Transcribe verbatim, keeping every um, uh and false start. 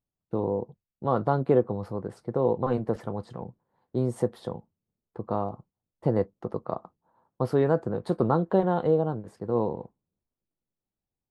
と、まあ、ダンケルクもそうですけど、まあ、インターステラーもちろん、インセプションとか、テネットとか、まあ、そういう、なんていうの、ちょっと難解な映画なんですけど、